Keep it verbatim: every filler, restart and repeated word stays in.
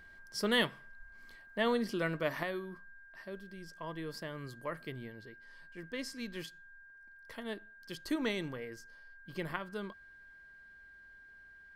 So now, now we need to learn about how how do these audio sounds work in Unity. There's basically there's kind of there's two main ways you can have them.